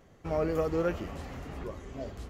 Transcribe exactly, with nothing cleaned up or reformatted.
Ma voleva ora chi?